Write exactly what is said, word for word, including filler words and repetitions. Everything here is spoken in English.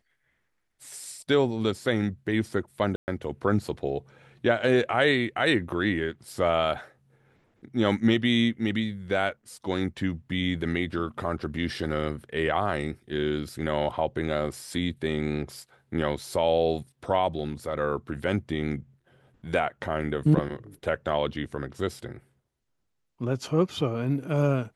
still the same basic fundamental principle. Yeah, I I, I agree. It's uh you know, maybe maybe that's going to be the major contribution of A I is, you know, helping us see things, you know, solve problems that are preventing that kind of from technology from existing. Let's hope so. And uh